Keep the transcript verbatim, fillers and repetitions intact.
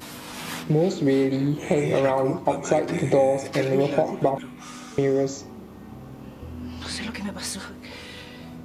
Most really hang around outside the doors and never hog bath mirrors. No sé lo que me pasó.